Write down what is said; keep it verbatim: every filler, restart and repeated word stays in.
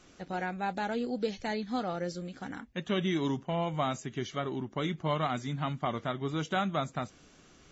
سپارم و برای او بهترین ها را آرزو می کنم. اتحادیه اروپا و سه کشور اروپایی پا را از این هم فراتر گذاشتند و از تص...